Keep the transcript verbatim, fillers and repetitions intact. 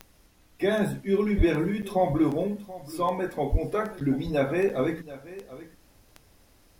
Quinze hurluberlus trembleront sans mettre en contact le minaret avec